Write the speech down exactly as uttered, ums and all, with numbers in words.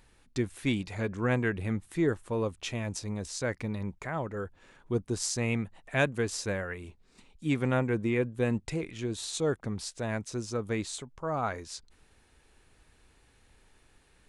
Defeat had rendered him fearful of chancing a second encounter with the same adversary, even under the advantageous circumstances of a surprise.